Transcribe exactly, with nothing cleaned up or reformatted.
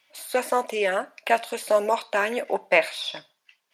soixante et un quatre cents Mortagne-au-Perche